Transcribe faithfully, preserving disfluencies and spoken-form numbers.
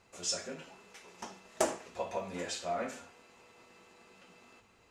for second, pop on the S five,